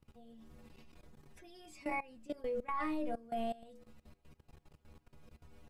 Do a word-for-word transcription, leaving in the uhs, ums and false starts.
Please hurry, do it right away.